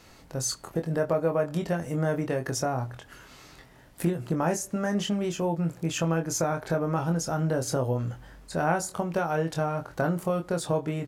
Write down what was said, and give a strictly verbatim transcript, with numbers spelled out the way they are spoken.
Das wird in der Bhagavad Gita immer wieder gesagt. Die meisten Menschen, wie ich oben, wie ich schon mal gesagt habe, machen es andersherum. Zuerst kommt der Alltag, dann folgt das Hobby,